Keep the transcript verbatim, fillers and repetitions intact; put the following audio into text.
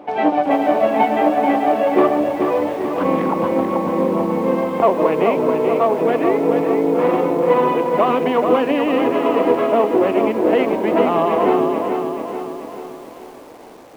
A wedding, a wedding, it's gonna be a wedding, a wedding in Paisley Town.